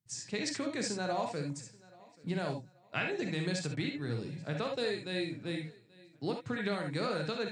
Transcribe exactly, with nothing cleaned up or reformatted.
Case Cook isn't that offense. You know, I didn't think they missed a beat, really. I thought they, they, they looked pretty darn good. I thought they